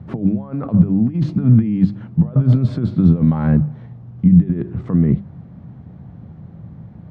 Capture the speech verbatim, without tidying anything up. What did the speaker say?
For one of the least of these brothers and sisters of mine, you did it for me.